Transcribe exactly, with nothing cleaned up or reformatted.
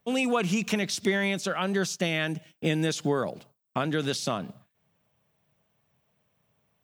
only what he can experience or understand in this world, under the sun.